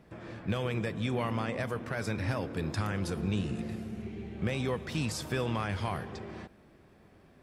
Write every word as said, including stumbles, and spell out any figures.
knowing that you are my ever-present help in times of need. May your peace fill my heart,